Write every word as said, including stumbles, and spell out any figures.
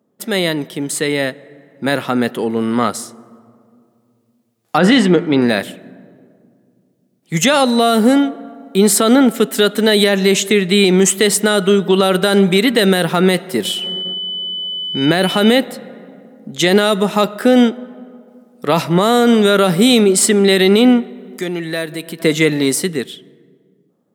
etmeyen kimseye merhamet olunmaz. Aziz müminler, Yüce Allah'ın insanın fıtratına yerleştirdiği müstesna duygulardan biri de merhamettir. Merhamet, Cenab-ı Hakk'ın Rahman ve Rahim isimlerinin gönüllerdeki tecellisidir.